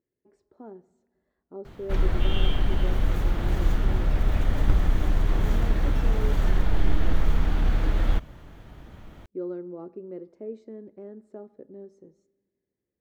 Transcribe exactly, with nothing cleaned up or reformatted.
Plus, I'll share the You'll learn walking meditation and self-hypnosis.